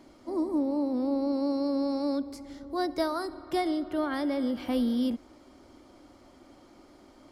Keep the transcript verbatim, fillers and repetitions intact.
وتوكلت على الحي